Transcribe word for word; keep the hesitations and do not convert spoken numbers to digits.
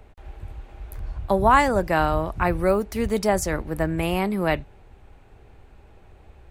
A while ago, I rode through the desert with a man who had